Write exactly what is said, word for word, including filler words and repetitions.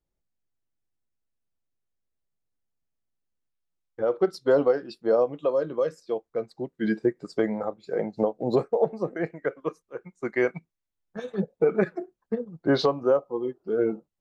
Ja, prinzipiell, weil ich, ja, mittlerweile weiß ich auch ganz gut, wie die tickt, deswegen habe ich eigentlich noch umso, umso weniger Lust einzugehen. Die ist schon sehr verrückt, ey.